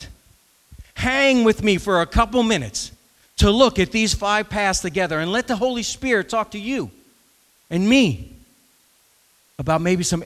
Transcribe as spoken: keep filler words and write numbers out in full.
Hang with me for a couple minutes to look at these five paths together and let the Holy Spirit talk to you and me about maybe some